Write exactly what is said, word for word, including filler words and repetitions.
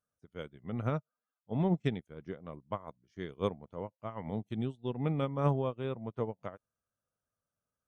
الاستفادة منها، وممكن يفاجئنا البعض بشيء غير متوقع، وممكن يصدر منا ما هو غير متوقع.